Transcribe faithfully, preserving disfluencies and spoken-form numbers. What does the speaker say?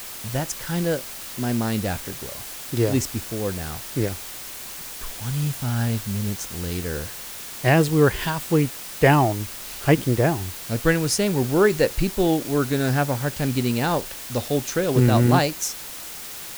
that's kind of my mind afterglow. Yeah. At least before now. Yeah. twenty-five minutes later. As we were halfway down, hiking down. Like Brendan was saying, we're worried that people were going to have a hard time getting out the whole trail without mm-hmm. lights.